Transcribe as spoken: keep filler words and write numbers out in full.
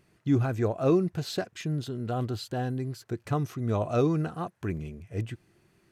You have your own perceptions and understandings that come from your own upbringing, education.